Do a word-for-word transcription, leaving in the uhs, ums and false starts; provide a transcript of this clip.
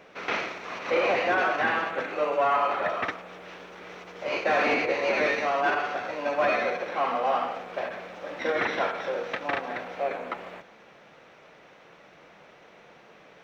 They had not announced it a little while ago. They got it in the original announcement in the wake of the come along that when George talked to us morning at seven.